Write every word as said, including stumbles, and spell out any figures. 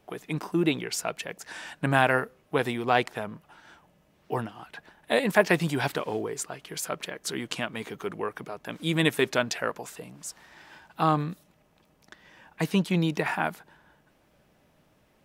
with, including your subjects, no matter whether you like them or not. In fact, I think you have to always like your subjects or you can't make a good work about them, even if they've done terrible things. Um, I think you need to have